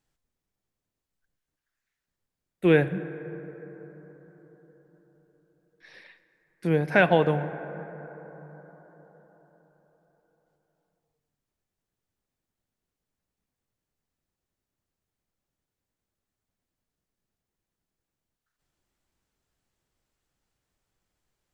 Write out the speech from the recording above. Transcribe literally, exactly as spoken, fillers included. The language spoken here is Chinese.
对对，太好动了。